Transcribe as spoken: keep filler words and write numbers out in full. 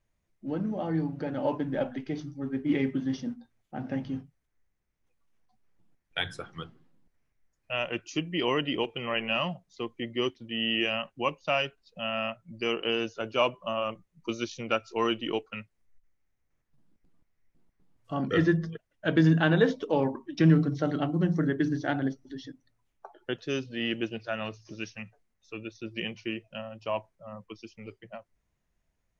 When are you gonna open the application for the B A position? And thank you. Thanks, Ahmed. Uh, it should be already open right now. So if you go to the uh, website, uh, there is a job uh, position that's already open. Um, is it a business analyst or junior consultant? I'm looking for the business analyst position. It is the business analyst position. So this is the entry uh, job uh, position that we have.